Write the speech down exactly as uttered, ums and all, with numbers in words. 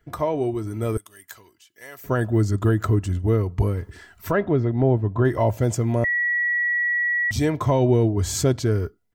Caldwell was another great coach, and Frank was a great coach as well. But Frank was a more of a great offensive mind. Jim Caldwell was such a